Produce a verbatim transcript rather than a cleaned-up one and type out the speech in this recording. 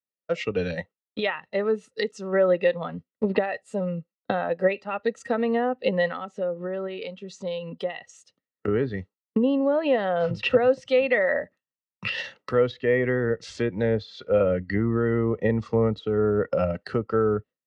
special today. Yeah, it was. It's a really good one. We've got some uh, great topics coming up, and then also a really interesting guest. Who is he? Neen Williams, pro skater. Pro skater, fitness uh, guru, influencer, uh, cooker,